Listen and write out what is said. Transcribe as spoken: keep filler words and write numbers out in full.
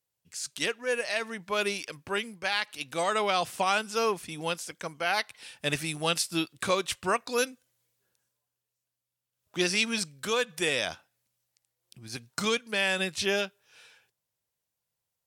get rid of everybody and bring back Edgardo Alfonso if he wants to come back and if he wants to coach Brooklyn. Because he was good there. He was a good manager.